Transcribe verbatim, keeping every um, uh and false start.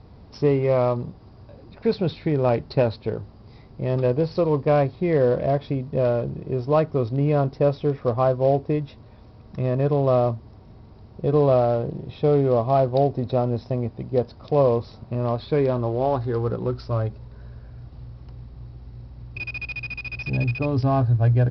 It's a um, Christmas tree light tester. And uh, this little guy here actually uh, is like those neon testers for high voltage, and it'll uh, it'll uh, show you a high voltage on this thing if it gets close. And I'll show you on the wall here what it looks like. And it goes off if I get